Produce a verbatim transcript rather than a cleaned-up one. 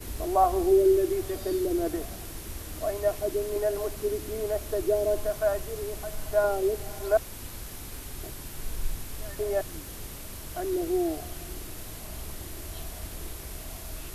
فالله هو الذي تكلم به. وإن أحد من المشركين استجارك فأجره حتى يسمع أنه